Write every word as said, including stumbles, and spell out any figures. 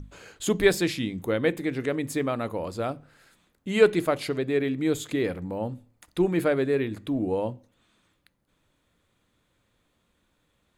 Su P S cinque, metti che giochiamo insieme a una cosa, io ti faccio vedere il mio schermo, tu mi fai vedere il tuo,